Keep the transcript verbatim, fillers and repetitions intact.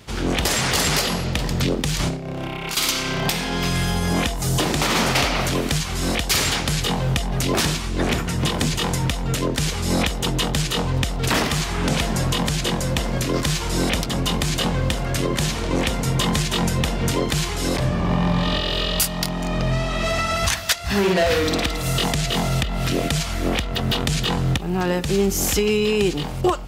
Reload. When I'll have been seen. What?